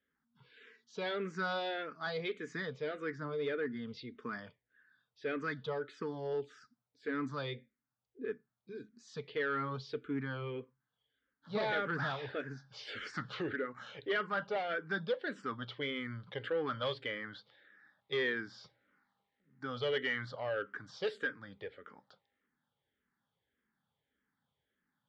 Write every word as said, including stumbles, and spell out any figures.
Sounds, uh, I hate to say it, sounds like some of the other games you play. Sounds like Dark Souls. Sounds like uh, Sekiro, Saputo. Yeah, whatever that was. Saputo. Yeah, but uh, the difference, though, between Control and those games is those other games are consistently difficult.